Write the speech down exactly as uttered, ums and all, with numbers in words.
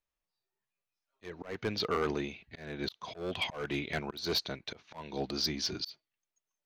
It ripens early and it is cold hardy and resistant to fungal diseases.